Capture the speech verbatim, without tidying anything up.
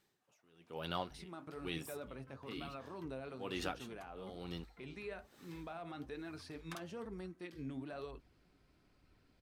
what's really going on here with para esta jornada rondará los dieciocho grados. El día va a mantenerse mayormente nublado.